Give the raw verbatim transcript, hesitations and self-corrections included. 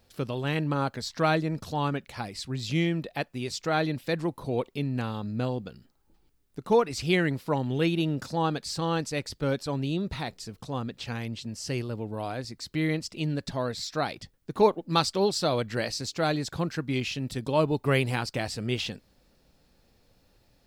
for the landmark Australian climate case resumed at the Australian Federal Court in Naarm, Melbourne. The court is hearing from leading climate science experts on the impacts of climate change and sea level rise experienced in the Torres Strait. The court must also address Australia's contribution to global greenhouse gas emissions.